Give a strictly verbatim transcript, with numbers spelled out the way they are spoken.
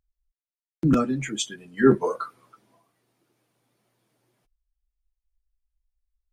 I'm not interested in your book.